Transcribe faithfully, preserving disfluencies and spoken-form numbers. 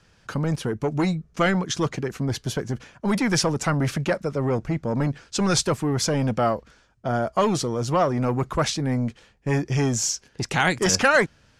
come into it. But we very much look at it from this perspective. And we do this all the time. We forget that they're real people. I mean, some of the stuff we were saying about uh, Ozil as well, you know, we're questioning his... His, his character. His character.